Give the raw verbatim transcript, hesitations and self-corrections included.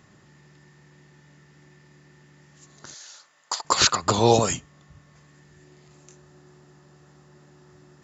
какашкоголовый